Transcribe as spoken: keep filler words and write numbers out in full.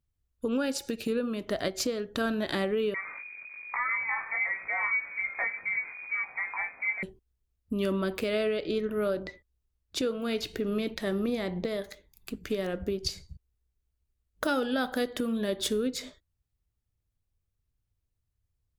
Ong'wec pi kilomita acel tonne aryo nyo Makerere Hill Road ci ong'wec pi mita mia adek ki pyerabic. Ka uloke tung lacuc